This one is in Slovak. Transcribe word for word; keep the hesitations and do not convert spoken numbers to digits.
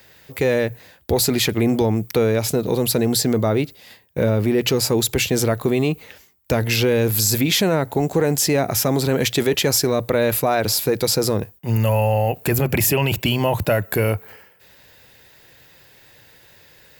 Také posily, však Lindblom, to je jasné, o tom sa nemusíme baviť. Vyliečil sa úspešne z rakoviny. Takže zvýšená konkurencia a samozrejme ešte väčšia sila pre Flyers v tejto sezóne. No, keď sme pri silných tímoch, tak